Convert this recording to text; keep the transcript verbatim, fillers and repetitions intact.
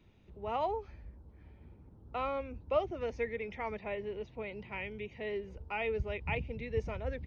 Well, um, both of us are getting traumatized at this point in time, because I was like, I can do this on other